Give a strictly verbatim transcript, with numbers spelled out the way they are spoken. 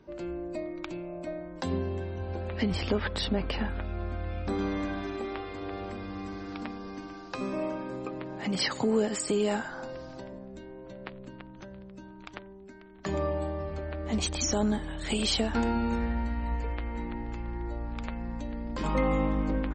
Wenn ich Luft schmecke, wenn ich Ruhe sehe, wenn ich die Sonne rieche,